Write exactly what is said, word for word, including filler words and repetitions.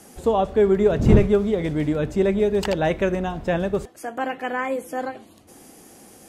सो आपको वीडियो अच्छी लगी होगी, अगर वीडियो अच्छी लगी हो तो इसे लाइक कर देना, चैनल को सब्सक्राइब